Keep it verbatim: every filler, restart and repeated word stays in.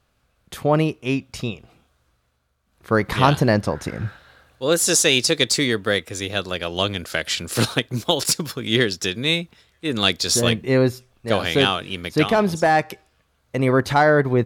twenty eighteen for a continental yeah. team. Well, let's just say he took a two-year break because he had like a lung infection for like multiple years, didn't he? He didn't like just so like it was go yeah, hang so, out and eat McDonald's. So he comes back and he retired with